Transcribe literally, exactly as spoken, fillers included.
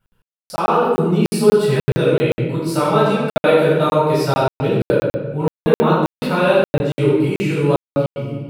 साल उन्नीस सौ छिहत्तर में कुछ सामाजिक कार्यकर्ताओं के साथ मिलकर उन्होंने मातृछाया एनजीओ की शुरुआत की।